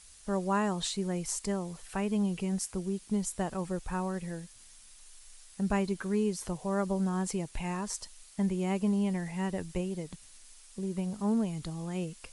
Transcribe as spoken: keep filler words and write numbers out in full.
For a while she lay still, fighting against the weakness that overpowered her, and by degrees the horrible nausea passed and the agony in her head abated, leaving only a dull ache.